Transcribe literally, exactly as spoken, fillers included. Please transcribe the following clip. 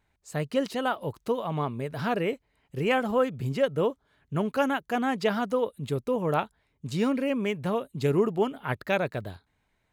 Cycle ᱪᱟᱞᱟᱜ ᱚᱠᱛᱚ ᱟᱢᱟᱜ ᱢᱮᱫᱦᱟ ᱨᱮ ᱨᱮᱭᱟᱲ ᱦᱚᱭ ᱵᱷᱤᱡᱟᱹᱜ ᱫᱚ ᱱᱚᱝᱠᱟᱱᱟᱜ ᱠᱟᱱᱟ ᱡᱟᱦᱟᱸ ᱫᱚ ᱡᱚᱛᱚ ᱦᱚᱲᱟᱜ ᱡᱤᱭᱚᱱ ᱨᱮ ᱢᱤᱫ ᱫᱷᱟᱣ ᱡᱟᱹᱨᱩᱲ ᱵᱚᱱ ᱟᱴᱠᱟᱨ ᱟᱠᱟᱫᱟ ᱾